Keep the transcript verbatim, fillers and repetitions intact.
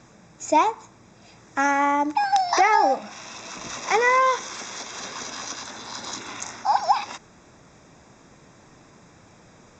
set, and go! Enough!